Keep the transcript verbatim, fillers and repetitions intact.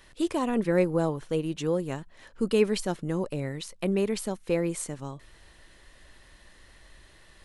He got on very well with Lady Julia, who gave herself no airs and made herself very civil.